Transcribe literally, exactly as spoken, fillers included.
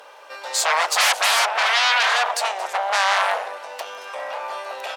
So it's a fair to the night.